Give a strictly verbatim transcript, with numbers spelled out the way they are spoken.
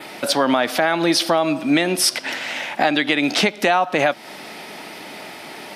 That's where my family's from, Minsk, and they're getting kicked out. They have